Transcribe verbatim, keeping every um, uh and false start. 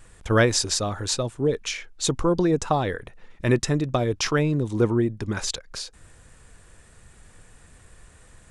Teresa saw herself rich, superbly attired, and attended by a train of liveried domestics.